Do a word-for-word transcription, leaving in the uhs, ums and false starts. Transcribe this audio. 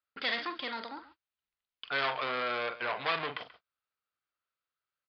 Intéressant, quel endroit? Alors, euh, alors moi, mon